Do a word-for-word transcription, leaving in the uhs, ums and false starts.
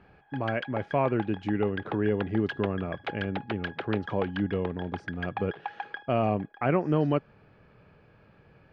my my father did judo in Korea when he was growing up, and you know Koreans call it judo and all this and that. But um, I don't know much